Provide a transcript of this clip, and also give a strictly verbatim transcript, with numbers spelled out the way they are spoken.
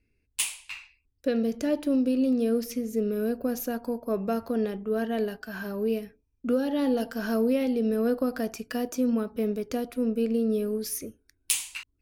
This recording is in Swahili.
Pembe tatu mbili nyeusi zimewekwa sako kwa bako na duara la kahawia. Duara la kahawia limewekwa katikati mwa pembe tatu mbili nyeusi.